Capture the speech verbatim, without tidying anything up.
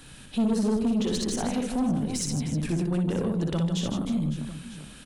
He was looking just as I had formerly seen him through the window of the Donjon Inn.